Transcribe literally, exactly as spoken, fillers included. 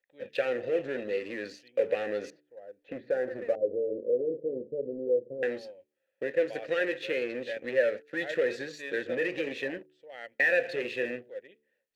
which John Holdren made. He was Obama's chief science advisor. And at one point, he told the New York Times, when it comes to climate change, we have three choices. There's mitigation, adaptation,